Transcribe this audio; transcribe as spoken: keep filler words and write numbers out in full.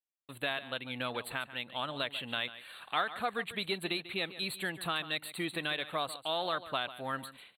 of that, letting you know what's happening on election night. Our coverage begins at eight p m Eastern Time next Tuesday night across all our platforms.